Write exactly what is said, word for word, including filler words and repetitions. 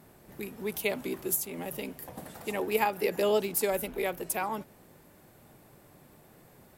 we, we can't beat this team. I think, you know, we have the ability to. I think we have the talent.